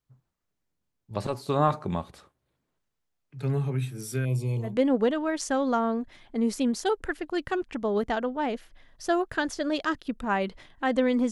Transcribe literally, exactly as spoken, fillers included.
Was hast du danach gemacht? Danach habe ich sehr, sehr I'd lang. been a widower so long, and who seemed so perfectly comfortable without a wife, so constantly occupied, either in his